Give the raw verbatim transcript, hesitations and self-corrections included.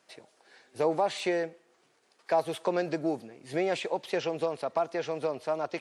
Zauważcie kazus Komendy Głównej. Zmienia się opcja rządząca, partia rządząca natychmiast